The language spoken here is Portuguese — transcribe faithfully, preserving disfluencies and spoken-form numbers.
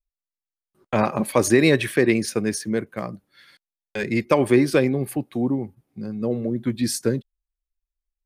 a, a fazerem a diferença nesse mercado. E talvez aí num futuro, né, não muito distante,